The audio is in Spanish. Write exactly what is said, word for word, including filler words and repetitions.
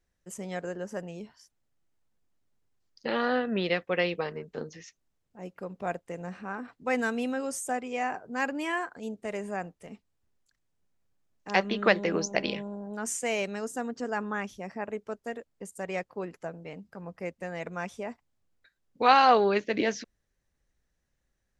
El Señor de los Anillos. Ah, mira, por ahí van entonces. Ahí comparten, ajá. Bueno, a mí me gustaría, Narnia, interesante. ¿A ti cuál te gustaría? Am, no sé, me gusta mucho la magia. Harry Potter estaría cool también, como que tener magia. Wow, estaría